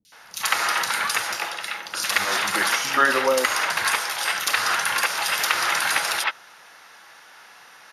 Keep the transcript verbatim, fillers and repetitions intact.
Big straightaway.